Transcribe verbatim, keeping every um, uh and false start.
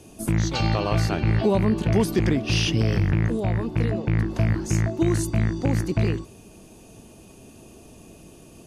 Talasanje. U ovom trenutku. Pusti priču. U ovom trenutku. Pusti. Pusti priču.